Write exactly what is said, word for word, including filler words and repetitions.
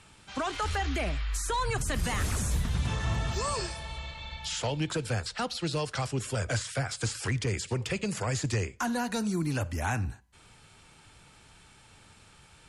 Pronto Perde. Solmux Advance. Solmux Advance helps resolve cough with phlegm as fast as three days when taken thrice a day. Alagang Unilab yan.